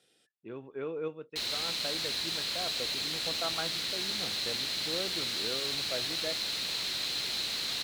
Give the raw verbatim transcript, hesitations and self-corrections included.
Eu, eu, eu vou ter que dar uma saída aqui, mas, cara, só tem que me contar mais disso aí, mano. Você é muito doido. Eu não fazia ideia.